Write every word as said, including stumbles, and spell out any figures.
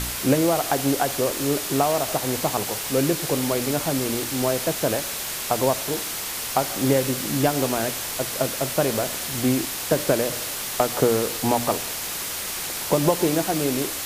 lañ war a aj ñu aj ko la war a tax ñu saxal ko loolu lépp kon mooy li nga xam ne ni mooy tegtale ak wattu ak léegi njàng ma rek ak ak ak tariba di tegtale ak mokkal kon bokk yi nga xam ne ni